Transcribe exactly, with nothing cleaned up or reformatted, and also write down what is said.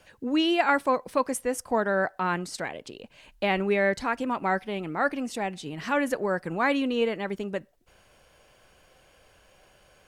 We are fo- focused this quarter on strategy, and we are talking about marketing and marketing strategy and how does it work and why do you need it and everything. But